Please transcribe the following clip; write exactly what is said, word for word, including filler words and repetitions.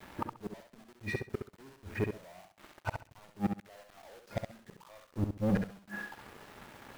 Fehler war, hat einen kleinen Aushang gebracht und die dann